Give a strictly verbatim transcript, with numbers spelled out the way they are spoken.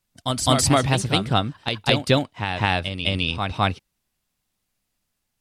on smart, on smart passive, passive income, income, I don't, I don't have, have any, any podcast.